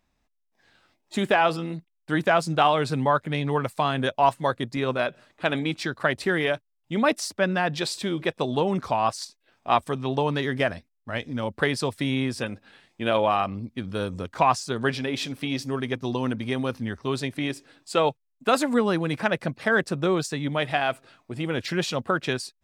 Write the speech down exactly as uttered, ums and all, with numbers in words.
two thousand dollars, three thousand dollars in marketing in order to find an off-market deal that kind of meets your criteria, you might spend that just to get the loan costs uh, for the loan that you're getting, right? You know, appraisal fees and, you know, um, the, the costs of origination fees in order to get the loan to begin with and your closing fees. So it doesn't really, when you kind of compare it to those that you might have with even a traditional purchase,